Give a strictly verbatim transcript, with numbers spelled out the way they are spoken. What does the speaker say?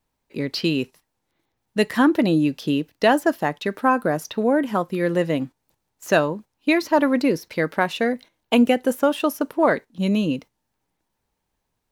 Your teeth. The company you keep does affect your progress toward healthier living. So, here's how to reduce peer pressure and get the social support you need.